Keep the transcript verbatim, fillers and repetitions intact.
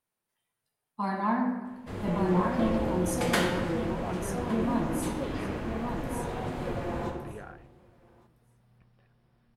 Arnar had been working on Silver Crew for several months.